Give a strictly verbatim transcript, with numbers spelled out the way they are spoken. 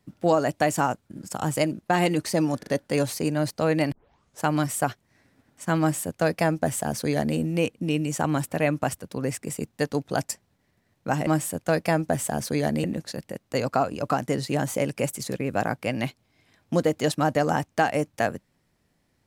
puolet tai saa, saa sen vähennyksen, mutta että jos siinä olisi toinen samassa, samassa toi kämpässä asuja, niin, niin, niin, niin samasta rempasta tulisikin sitten tuplat vähemmässä toi kämpässä asuja niin yksät, että joka, joka on tietysti ihan selkeästi syrjivä rakenne. Mutta jos me ajatellaan, että, että